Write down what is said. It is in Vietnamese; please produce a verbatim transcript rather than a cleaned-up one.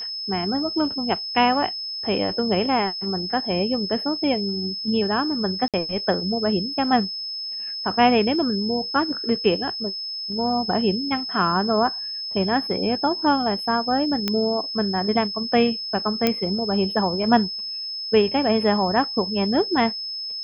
mà mới mức lương thu nhập cao á, thì ờ, tôi nghĩ là mình có thể dùng cái số tiền nhiều đó mà mình có thể tự mua bảo hiểm cho mình. Thật ra thì nếu mà mình mua có được điều kiện á, mình mua bảo hiểm nhân thọ rồi á, thì nó sẽ tốt hơn là so với mình mua mình là đi làm công ty và công ty sẽ mua bảo hiểm xã hội cho mình, vì cái bảo hiểm xã hội đó thuộc nhà nước mà.